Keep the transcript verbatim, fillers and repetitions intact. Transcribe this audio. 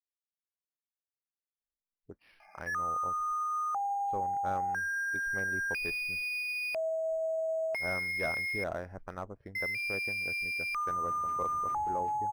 which I know of. So um, it's mainly for pistons. Um, yeah, and here I have another thing demonstrating. Let me just generate some growth blocks below here.